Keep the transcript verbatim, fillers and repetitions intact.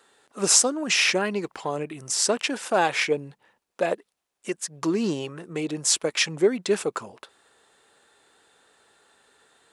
The sun was shining upon it in such a fashion that its gleam made inspection very difficult.